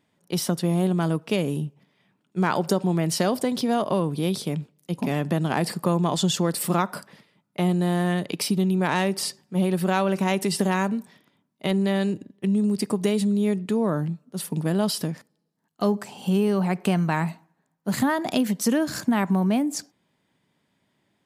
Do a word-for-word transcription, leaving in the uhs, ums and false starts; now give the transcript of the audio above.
is dat weer helemaal oké. Okay. Maar op dat moment zelf denk je wel, oh jeetje, ik uh, ben eruit gekomen als een soort wrak. En uh, ik zie er niet meer uit. Mijn hele vrouwelijkheid is eraan. En uh, nu moet ik op deze manier door. Dat vond ik wel lastig. Ook heel herkenbaar. We gaan even terug naar het moment